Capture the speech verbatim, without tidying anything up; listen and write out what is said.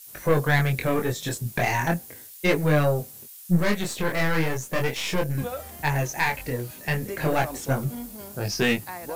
programming code is just bad, it will register areas that it shouldn't as active and collects them. Mm-hmm. I see.